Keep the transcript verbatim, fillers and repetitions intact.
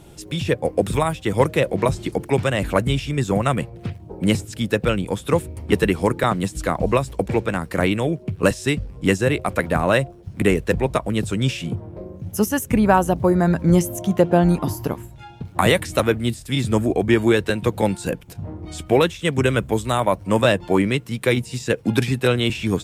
spíše o obzvláště horké oblasti obklopené chladnějšími zónami. Městský tepelný ostrov je tedy horká městská oblast obklopená krajinou, lesy, jezery a tak dále, kde je teplota o něco nižší. Co se skrývá za pojmem městský tepelný ostrov? A jak stavebnictví znovu objevuje tento koncept? Společně budeme poznávat nové pojmy týkající se udržitelnějšího